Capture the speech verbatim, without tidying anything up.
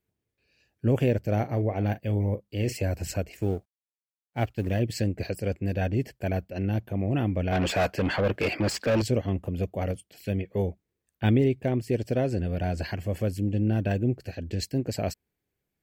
لوخ إرترا أو على إورو إيسيا تصادفو أب تقرأي بسنك حسرة ندادي تكالات أننا كمون أنبلا نشات محورك إحمسكال زروحون كمزكو عرض تسميعو أمريكا مسير ترازن براز حرفة فزمدنا داقم كتحدستن كساس